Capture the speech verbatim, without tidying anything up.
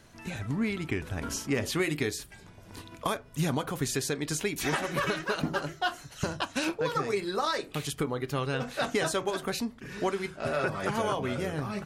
Yeah, really good, thanks. Yeah, it's really good. I, yeah, my coffee's just sent me to sleep. What okay. are we like? I'll just put my guitar down. Yeah, so what was the question? What are we... Uh, how are we? Yeah. I